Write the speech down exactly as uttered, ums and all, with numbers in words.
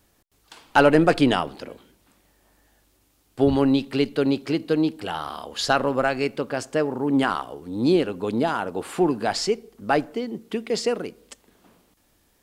Allora, in bacchi in altro. Pumo nicletto nicletto niclau, sarro braghetto casteu rugnau, niergo gnargo furgaset, baiten tu che serrit.